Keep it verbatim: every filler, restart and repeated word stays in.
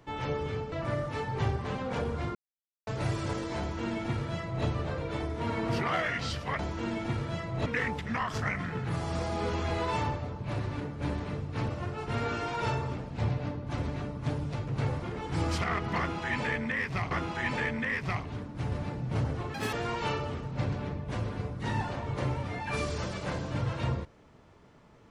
Fleisch von den Knochen! Verbannt in den Nether, ab in den Nether!